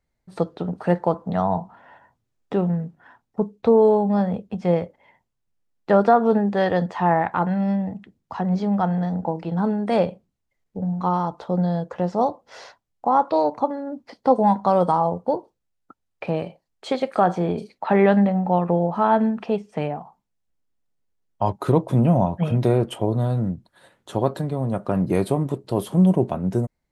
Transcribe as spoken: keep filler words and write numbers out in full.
그래서 좀 그랬거든요. 좀 보통은 이제 여자분들은 잘 안 관심 갖는 거긴 한데 뭔가 저는 그래서 과도 컴퓨터공학과로 나오고 이렇게 취직까지 관련된 거로 한 케이스예요. 아, 그렇군요. 아, 네. 근데 저는, 저 같은 경우는 약간 예전부터 손으로 만드는